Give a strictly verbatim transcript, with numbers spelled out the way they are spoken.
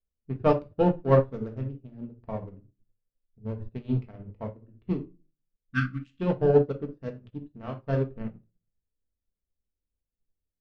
He felt the full force of the heavy hand of poverty, the most stinging kind of poverty, too, that which still holds up its head and keeps an outside appearance.